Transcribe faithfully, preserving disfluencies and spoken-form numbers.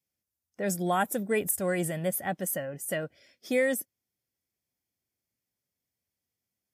There's lots of great stories in this episode. So here's